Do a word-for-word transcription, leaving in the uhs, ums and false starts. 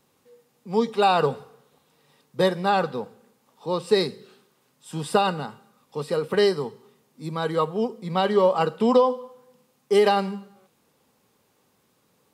muy claro. Bernardo, José, Susana, José Alfredo y Mario, Abu, y Mario Arturo eran